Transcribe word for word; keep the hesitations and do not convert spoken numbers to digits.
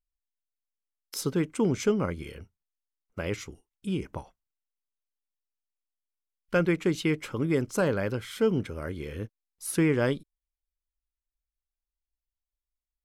此对众生而言，乃属业报；但对这些成愿再来的圣者而言，虽然